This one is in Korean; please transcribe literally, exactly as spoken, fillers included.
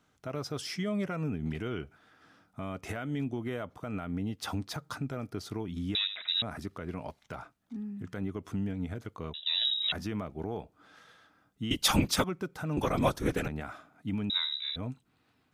따라서 수용이라는 의미를 어, 대한민국에 아프간 난민이 정착한다는 뜻으로 이해는 아직까지는 없다. 음. 일단 이걸 분명히 해야 될 것 같고 마지막으로 이 정착을 뜻하는 거라면 어떻게 되느냐 이 문제예요.